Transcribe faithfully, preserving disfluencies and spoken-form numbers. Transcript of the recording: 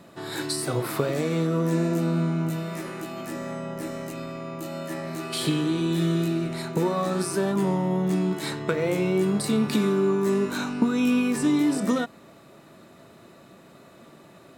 Solfeu He was the moon painting you with his glow.